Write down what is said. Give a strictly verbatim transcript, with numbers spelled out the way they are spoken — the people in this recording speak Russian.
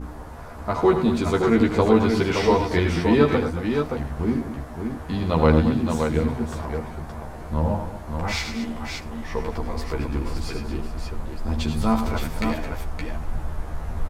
Охотники закрыли колодец решеткой из веток и навалили сверху. Но, но пошли, пошли, шепотом распорядился Сергей. Значит, завтра в пять.